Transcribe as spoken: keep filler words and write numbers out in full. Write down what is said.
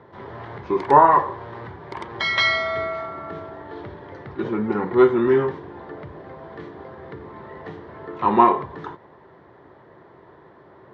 subscribe. This has been a pleasant meal. I'm out.